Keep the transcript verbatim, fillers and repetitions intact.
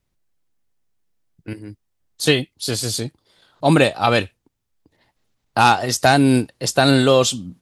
Ujú. Sí, sí, sí, sí. Hombre, a ver, ah, están, están los